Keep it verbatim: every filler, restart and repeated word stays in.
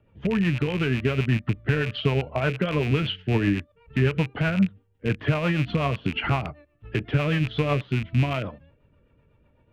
Before you go there, you got to be prepared. So I've got a list for you. Do you have a pen? Italian sausage, hot. Italian sausage, mild.